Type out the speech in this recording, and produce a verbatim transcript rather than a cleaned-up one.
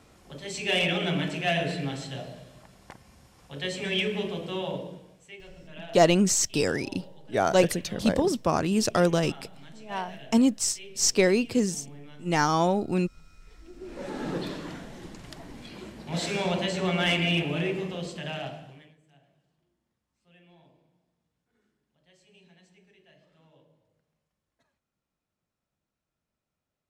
私がいろんな間違いをしました。私の言うことと性格から getting scary. Yeah, like people's bodies are like, yeah. And it's scary because now when もしも私は前に悪いことをしたらごめんなさい。それも私に話してくれた人